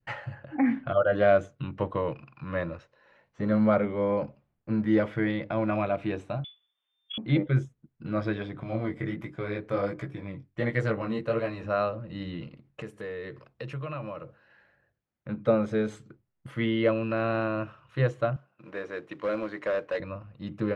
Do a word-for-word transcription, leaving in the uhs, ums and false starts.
Ahora ya es un poco menos. Sin embargo, un día fui a una mala fiesta y Ok. pues, no sé, yo soy como muy crítico de todo, que tiene, tiene que ser bonito, organizado y que esté hecho con amor. Entonces fui a una fiesta de ese tipo de música de techno y tuve